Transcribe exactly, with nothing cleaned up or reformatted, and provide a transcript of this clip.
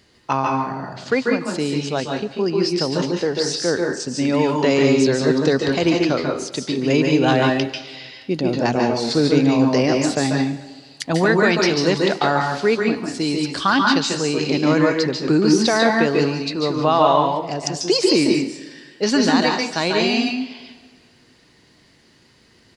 Our frequencies, like people used to lift their skirts in the old days, or lift their petticoats to be ladylike, you know, that old fluting old dance thing. And we're going to lift our frequencies consciously in order to boost our ability to evolve as a species. Isn't that exciting?